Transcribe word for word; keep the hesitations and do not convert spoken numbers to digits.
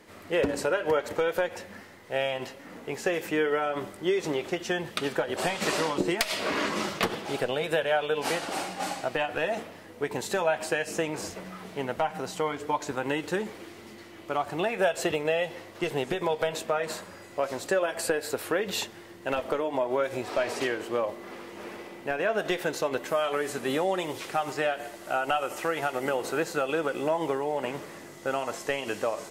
Yeah, so that works perfect. And you can see if you're um, using your kitchen, you've got your pantry drawers here. You can leave that out a little bit about there. We can still access things in the back of the storage box if I need to. But I can leave that sitting there, gives me a bit more bench space. I can still access the fridge, and I've got all my working space here as well. Now the other difference on the trailer is that the awning comes out another three hundred mil, so this is a little bit longer awning than on a standard